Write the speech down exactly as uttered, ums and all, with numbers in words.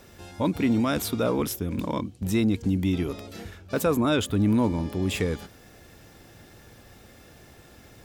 Он принимает с удовольствием, но денег не берет. Хотя знаю, что немного он получает.